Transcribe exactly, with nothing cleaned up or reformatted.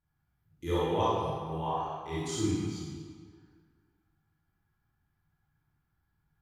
Iowawa echuiki.